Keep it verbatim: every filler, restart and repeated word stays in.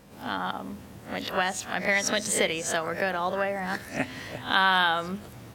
Um, went west. My parents went to city, so we're good all the way around. Um,